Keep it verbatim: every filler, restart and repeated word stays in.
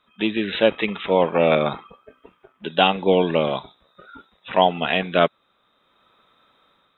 This is setting for uh, the dongle uh, from end up